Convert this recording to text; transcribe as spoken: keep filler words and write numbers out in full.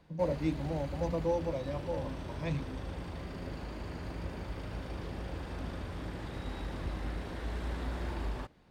Por allí, ¿cómo, cómo está todo por allá por, por México?